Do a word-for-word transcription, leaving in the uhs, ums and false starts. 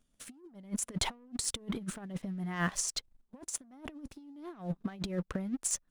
A few minutes the toad stood in front of him and asked, "What's the matter with you now, my dear prince?"